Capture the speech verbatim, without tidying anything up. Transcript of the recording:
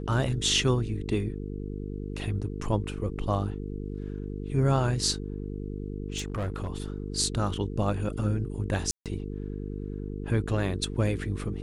"I am sure you do," came the prompt reply. "Your eyes—" She broke off, startled by her own audacity, her glance wavering from